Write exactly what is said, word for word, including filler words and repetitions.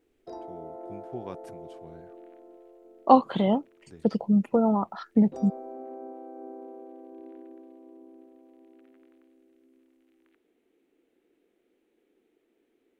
저 공포 같은 거 좋아해요. 어, 그래요? 네. 저도 공포 영화, 아, 근데 공...